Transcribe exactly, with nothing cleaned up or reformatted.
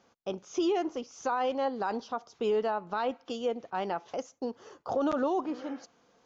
entziehen sich seine Landschaftsbilder weitgehend einer festen chronologischen